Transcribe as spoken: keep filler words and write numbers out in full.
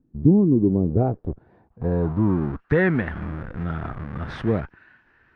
dono do mandato é, do Temer na, na sua